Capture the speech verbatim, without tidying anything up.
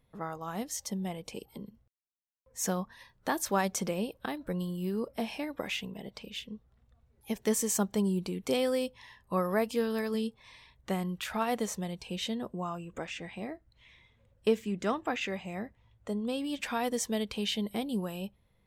of our lives to meditate in. So that's why today I'm bringing you a hair brushing meditation. If this is something you do daily or regularly, then try this meditation while you brush your hair. If you don't brush your hair, then maybe try this meditation anyway,